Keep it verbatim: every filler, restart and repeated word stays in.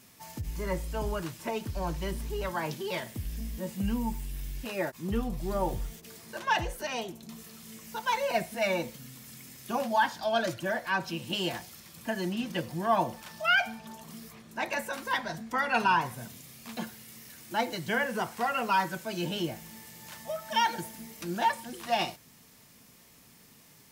Did I still want to take on this hair right here? This new hair, new growth. Somebody say, somebody has said, don't wash all the dirt out your hair because it needs to grow. What? Like it's some type of fertilizer. Like the dirt is a fertilizer for your hair. What kind of mess is that?